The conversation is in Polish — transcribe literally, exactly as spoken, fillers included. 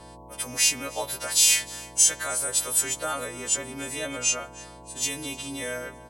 no to musimy oddać, przekazać to coś dalej. Jeżeli my wiemy, że codziennie ginie